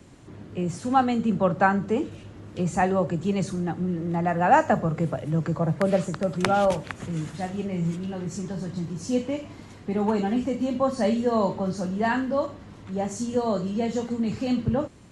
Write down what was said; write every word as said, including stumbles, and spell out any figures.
Es sumamente importante, es algo que tiene una, una larga data, porque lo que corresponde al sector privado eh, ya viene desde mil novecientos ochenta y siete, pero bueno, en este tiempo se ha ido consolidando y ha sido, diría yo, que un ejemplo